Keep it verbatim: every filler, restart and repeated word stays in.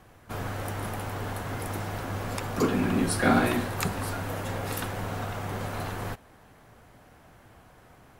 Put in a new sky.